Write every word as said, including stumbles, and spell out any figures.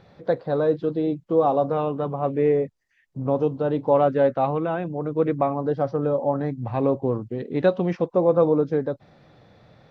একটা খেলায় যদি একটু আলাদা আলাদা ভাবে নজরদারি করা যায় তাহলে আমি মনে করি বাংলাদেশ আসলে অনেক ভালো করবে। এটা তুমি সত্য কথা বলেছো, এটা